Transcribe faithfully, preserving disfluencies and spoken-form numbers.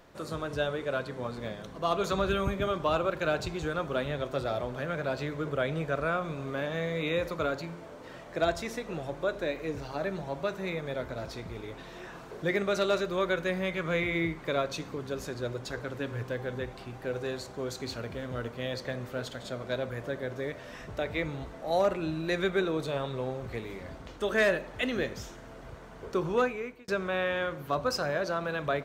तो समझ जाए भाई कराची पहुंच गए हैं। अब आप लोग समझ रहे होंगे कि मैं बार बार कराची की जो है ना बुराइयां करता जा रहा हूँ। भाई मैं कराची की कोई बुराई नहीं कर रहा, मैं ये तो कराची कराची से एक मोहब्बत है, इजहार मोहब्बत है ये मेरा कराची के लिए। लेकिन बस अल्लाह से दुआ करते हैं कि भाई कराची को जल्द से जल्द अच्छा कर दे, बेहतर कर दे, ठीक कर दे इसको, इसकी सड़कें वड़कें, इसका इंफ्रास्ट्रक्चर वगैरह बेहतर कर दे ताकि और लिवेबल हो जाए हम लोगों के लिए। तो खैर एनीवेज, तो हुआ ये कि जब मैं वापस आया जहाँ मैंने बाइक